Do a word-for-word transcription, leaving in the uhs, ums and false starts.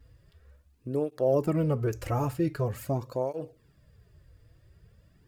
Not bothering about traffic or fuck all.